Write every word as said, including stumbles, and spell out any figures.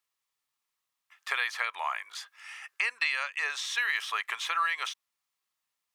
Today's headlines. India is seriously considering a